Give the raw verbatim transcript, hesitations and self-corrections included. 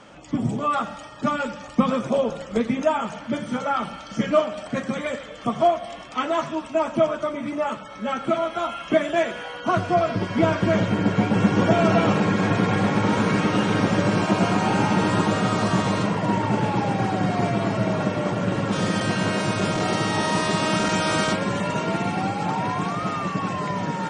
תוכרע כאן ברחוב. מדינה, ממשלה שלא תציית בחוק, אנחנו נעצור את המדינה, נעצור אותה באמת, הכל יעצר.